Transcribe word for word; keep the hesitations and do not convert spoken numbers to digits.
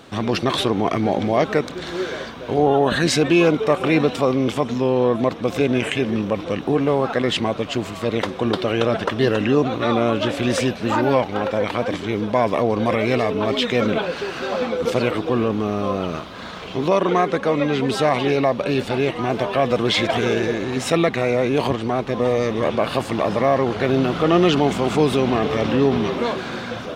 مش نخسر مؤكد، وحسابيا تقريبا نفضلوا المرتبه الثانيه خير من المرتبه الاولى. وكلاش معناتها تشوف الفريق كله تغييرات كبيره اليوم. انا جي فيليسيت لي جوار معناتها خاطر في بعض اول مره يلعب ماتش كامل الفريق كله ما نظر معناتها كون النجم الساحلي يلعب اي فريق معناتها قادر باش يسلكها يخرج معناتها باخف الاضرار، وكان كنا نجموا نفوزوا معناتها اليوم.